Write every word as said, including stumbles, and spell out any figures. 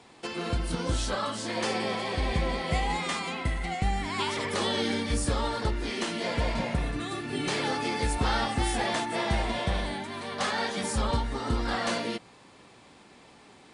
peut tout changer. Chantons l'unisson nos prières, mélodie d'espoir pour cette terre, agissons pour